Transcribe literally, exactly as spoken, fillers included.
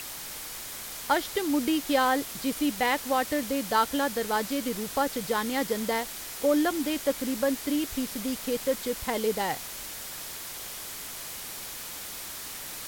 अष्टमुडी कयाल, जिसी बैकवाटर दे दाखला दरवाजे दे रूपा च जानेआ जंदा ऐ, कोल्लम दे तकरीबन त्रीह् फीसदी खेतर च फैले दा ऐ।